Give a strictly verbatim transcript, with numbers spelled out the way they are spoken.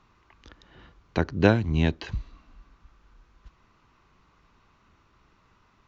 тогда нет